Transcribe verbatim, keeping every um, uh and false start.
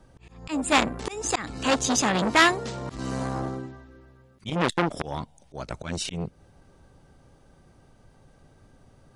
按赞、分享、开启小铃铛。您的生活，我的关心。